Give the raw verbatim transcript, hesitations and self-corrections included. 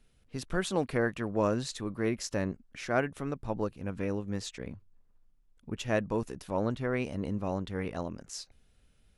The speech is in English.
His personal character was, to a great extent, shrouded from the public in a veil of mystery, which had both its voluntary and involuntary elements.